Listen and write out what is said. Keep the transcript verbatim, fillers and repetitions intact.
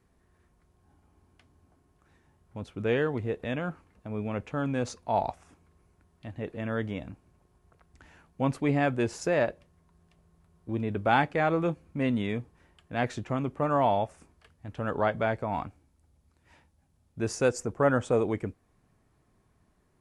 Once we're there, we hit enter, and we want to turn this off and hit enter again. Once we have this set, we need to back out of the menu and actually turn the printer off and turn it right back on. This sets the printer so that we can